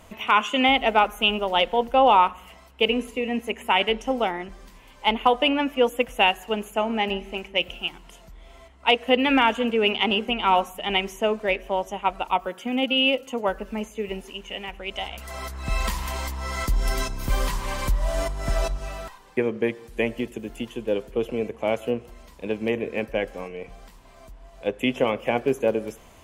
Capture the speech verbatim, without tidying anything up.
I'm passionate about seeing the light bulb go off, getting students excited to learn, and helping them feel success when so many think they can't. I couldn't imagine doing anything else, and I'm so grateful to have the opportunity to work with my students each and every day. Give a big thank you to the teachers that have pushed me in the classroom and have made an impact on me. A teacher on campus that is